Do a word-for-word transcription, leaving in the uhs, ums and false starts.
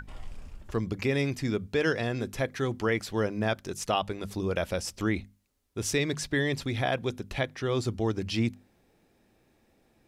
From beginning to the bitter end, the Tektro brakes were inept at stopping the Fluid F S three. The same experience we had with the Tektros aboard the G